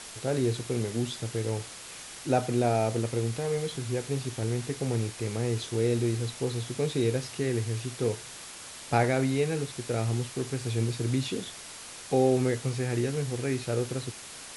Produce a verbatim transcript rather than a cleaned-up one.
tal, y eso pues me gusta, pero la, la, la pregunta a mí me surgía principalmente como en el tema de sueldo y esas cosas. ¿Tú consideras que el ejército paga bien a los que trabajamos por prestación de servicios? ¿O me aconsejarías mejor revisar otras opciones?